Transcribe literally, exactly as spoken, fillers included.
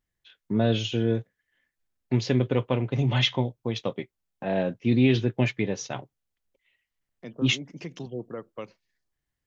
mas eh, comecei-me a preocupar um bocadinho mais com, com este tópico. Ah, teorias da conspiração. Então, Isto, o que é que te levou a preocupar?